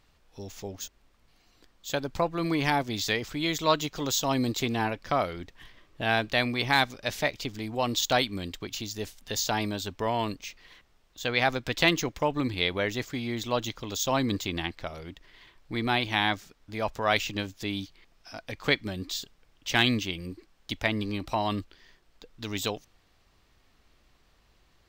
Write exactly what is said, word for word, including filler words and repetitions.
or false. So the problem we have is that if we use logical assignment in our code, uh, then we have effectively one statement which is the, the same as a branch. So we have a potential problem here, whereas if we use logical assignment in our code, we may have the operation of the uh, equipment changing depending upon the result.